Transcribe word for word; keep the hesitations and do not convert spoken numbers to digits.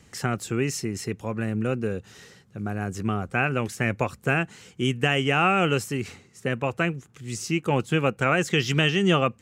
accentuer ces, ces problèmes-là de, de maladie mentale. Donc, c'est important. Et d'ailleurs, là, c'est, c'est important que vous puissiez continuer votre travail. Est-ce que j'imagine qu'il y aura